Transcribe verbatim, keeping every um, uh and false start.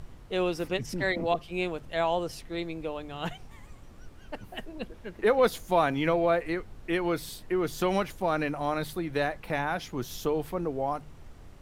it was a bit scary walking in with all the screaming going on. It was fun. You know what? It it was it was so much fun, and honestly, that cache was so fun to watch